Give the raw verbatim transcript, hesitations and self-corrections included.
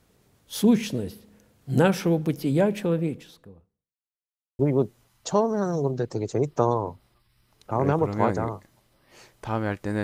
сущность нашего бытия человеческого. 이거 처음에 하는 건데 되게 재밌다. 다음에 네, 한번 더 하자. 다음에 할 때는